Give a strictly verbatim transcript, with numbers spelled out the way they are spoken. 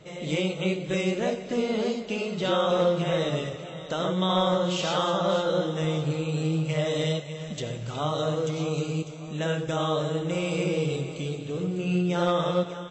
ये इबरत की जगह है, तमाशा नहीं है। जगह जी लगाने की दुनिया